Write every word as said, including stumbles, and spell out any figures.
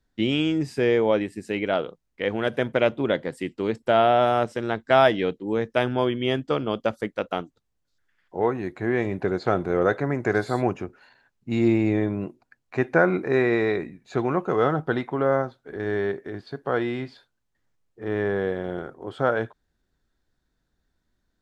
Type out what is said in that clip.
quince o a dieciséis grados, que es una temperatura que si tú estás en la calle o tú estás en movimiento no te afecta tanto. Oye, qué bien, interesante. De verdad que me interesa mucho. ¿Y mm, qué tal, eh, según lo que veo en las películas, eh, ese país, eh, o sea, es